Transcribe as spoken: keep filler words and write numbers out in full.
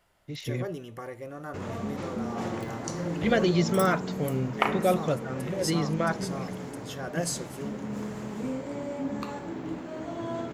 Sì, Cioè, sì. quelli mi pare che non hanno nemmeno la... la... Prima degli smartphone, Eh, tu calcola, infatti, prima degli esatto, smartphone. esatto. Cioè, adesso chi...